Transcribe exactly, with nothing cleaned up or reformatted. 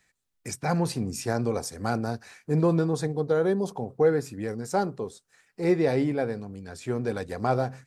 Estamos iniciando la semana en donde nos encontraremos con Jueves y Viernes Santos. He de ahí la denominación de la llamada